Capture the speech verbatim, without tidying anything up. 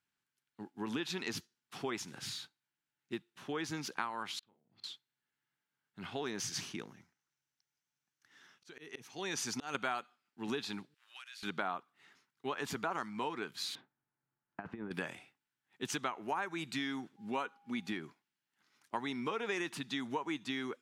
Religion is poisonous. It poisons our souls. And holiness is healing. So if holiness is not about religion, what is it about? Well, it's about our motives at the end of the day. It's about why we do what we do. Are we motivated to do what we do